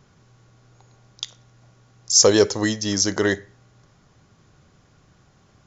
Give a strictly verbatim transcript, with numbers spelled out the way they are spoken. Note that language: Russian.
совет выйди из игры